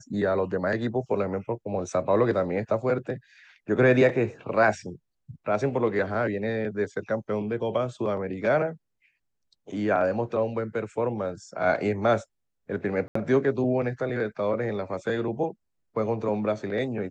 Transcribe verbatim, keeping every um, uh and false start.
y a los demás equipos, por ejemplo, como el Sao Paulo, que también está fuerte, yo creería que es Racing. Racing por lo que ajá, viene de ser campeón de Copa Sudamericana y ha demostrado un buen performance. Ah, y es más, el primer partido que tuvo en esta Libertadores en la fase de grupo fue contra un brasileño y